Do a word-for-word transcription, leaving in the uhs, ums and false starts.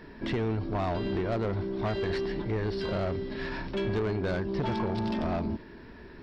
tune while the other harpist is uh, doing the typical um,